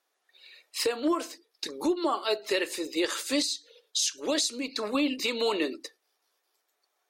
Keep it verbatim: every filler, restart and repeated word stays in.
Tamurt teggumma ad terfed ixef-is seg wasmi i tewwi timunent.